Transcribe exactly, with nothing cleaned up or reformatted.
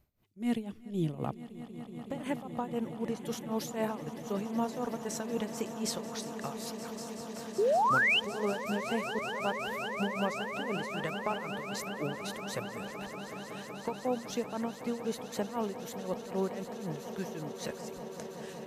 Merja Niilola. Perhevapaiden uudistus nousee hallitusohjelmaa sorvatessa yhdeksi isoksi asiaksi. Monet puolueet myös hehkuttavat muun muassa työllisyyden parantumista uudistuksen myötä. Kokoomus jopa nosti uudistuksen hallitusneuvotteluiden kynnyskysymykseksi.